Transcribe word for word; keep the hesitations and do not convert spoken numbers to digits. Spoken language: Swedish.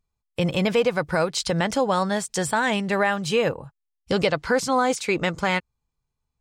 an innovative approach to mental wellness designed around you. You'll get a personalized treatment plan